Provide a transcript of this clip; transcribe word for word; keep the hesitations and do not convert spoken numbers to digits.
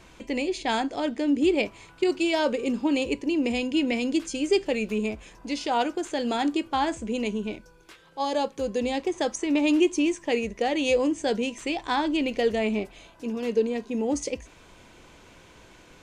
इतने शांत और गंभीर है क्योंकि अब इन्होंने इतनी महंगी महंगी चीजें खरीदी हैं जो शाहरुख और सलमान के पास भी नहीं है। और अब तो दुनिया के सबसे महंगी चीज खरीदकर ये उन सभी से आगे निकल गए हैं। इन्होंने दुनिया की मोस्ट